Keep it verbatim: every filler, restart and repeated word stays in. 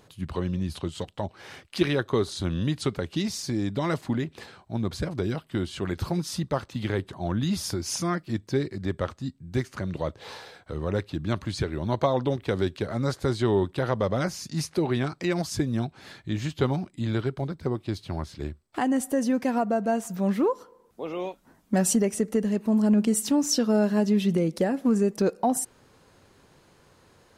du Premier ministre sortant Kyriakos Mitsotakis. Et dans la foulée, on observe d'ailleurs que sur les trente-six partis grecs en lice, cinq étaient des partis d'extrême droite. Euh, voilà qui est bien plus sérieux. On en parle donc avec Anastasio Karababas, historien et enseignant. Et justement, il répondait à vos questions, Asley. Anastasio Karababas, bonjour. Bonjour. Merci d'accepter de répondre à nos questions sur Radio Judaïka. Vous êtes enseignant.